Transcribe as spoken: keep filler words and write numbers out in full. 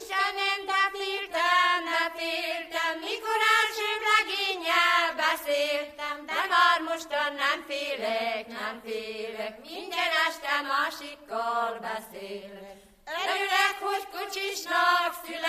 Féltem, de féltem, mikor elsőbb legénnyel beszéltem, de már mostan nem félek, nem félek, minden este másikkal beszélek. Örülök, hogy kocsisnak születtem.